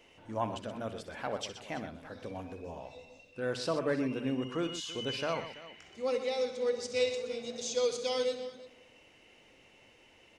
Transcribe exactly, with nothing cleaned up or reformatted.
You almost don't notice the howitzer cannon parked along the wall. They're celebrating the new recruits with a show. If you want to gather toward the stage, we're going to get the show started.